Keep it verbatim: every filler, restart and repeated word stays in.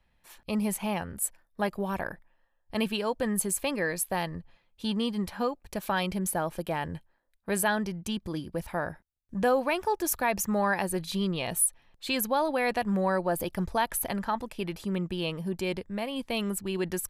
in his hands, like water, and if he opens his fingers, then he needn't hope to find himself again, resounded deeply with her. Though Rankle describes Moore as a genius, she is well aware that Moore was a complex and complicated human being who did many things we would describe